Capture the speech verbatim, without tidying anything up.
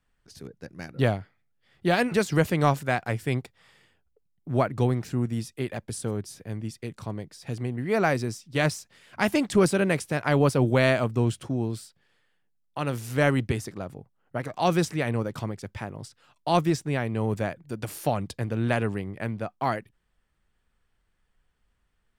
to it that matter. Yeah. Yeah, and just riffing off that, I think what going through these eight episodes and these eight comics has made me realize is, yes, I think to a certain extent I was aware of those tools on a very basic level. Right? Obviously, I know that comics have panels. Obviously, I know that the, the font and the lettering and the art